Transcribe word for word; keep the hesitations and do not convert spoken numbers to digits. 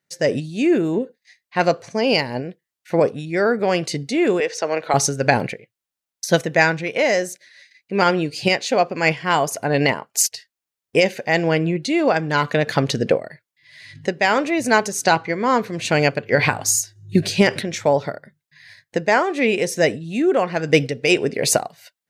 that you have a plan for what you're going to do if someone crosses the boundary. So if the boundary is, hey, Mom, you can't show up at my house unannounced. If and when you do, I'm not going to come to the door. The boundary is not to stop your mom from showing up at your house. You can't control her. The boundary is so that you don't have a big debate with yourself.